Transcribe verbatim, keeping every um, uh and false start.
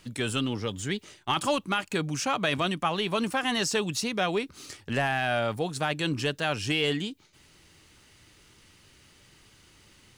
quelques-unes aujourd'hui. Entre autres, Marc Bouchard, ben, il va nous parler, il va nous faire un essai routier, ben oui, la Volkswagen Jetta G L I.